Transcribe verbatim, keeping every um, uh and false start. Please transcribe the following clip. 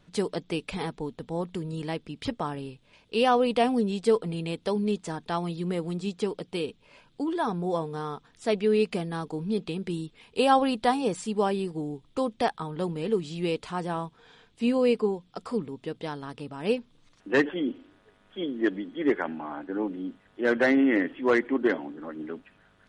ကျုပ်အသစ်ခန့်အပ်ဖို့သဘောတူညီလိုက်ပြီဖြစ်ပါတယ်။အေရဝတီတိုင်းဝန်ကြီးချုပ်အနေနဲ့သုံးနှစ်ကြာတာဝန်ယူမဲ့ဝန်ကြီးချုပ်အသစ်ဦးလှမိုးအောင်ကစိုက်ပျိုးရေးကဏ္ဍကိုမြင့်တင်ပြီးအေရဝတီတိုင်းရဲ့စီးပွားရေးကိုတိုးတက်အောင်လုပ်မယ်လို့ရည်ရွယ်ထားကြောင်း ဗီအိုအေ ကိုအခုလိုပြောပြလာခဲ့ပါတယ်။လက်ရှိကြည့်ရပြီးကြည့်တဲ့အခါမှာကျွန်တော်ဒီအေရဝတီတိုင်းရဲ့စီးပွားရေးတိုးတက်အောင်ကျွန်တော်ဒီလုပ်